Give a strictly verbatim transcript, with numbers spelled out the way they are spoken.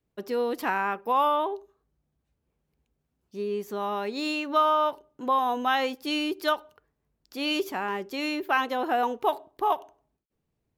就查過，以所以我無米煮粥，煮茶煮飯就香撲撲。